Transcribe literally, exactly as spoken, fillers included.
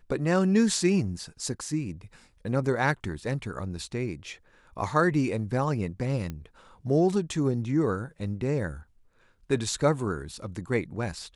But now new scenes succeed, and other actors enter on the stage, a hardy and valiant band, molded to endure and dare, the discoverers of the great West.